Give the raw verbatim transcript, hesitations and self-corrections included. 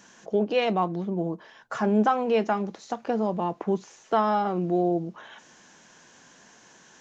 거기에 막 무슨 뭐 간장게장부터 시작해서 막 보쌈 뭐